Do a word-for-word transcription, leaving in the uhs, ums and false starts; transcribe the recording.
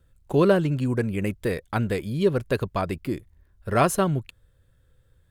கோலாலிங்கியுடன் இணைத்த அந்த ஈய வர்த்தகப் பாதைக்கு இராசா முக்கிய.